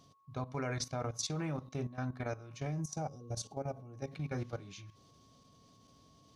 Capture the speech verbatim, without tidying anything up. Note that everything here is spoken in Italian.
Dopo la Restaurazione ottenne anche la docenza alla Scuola Politecnica di Parigi.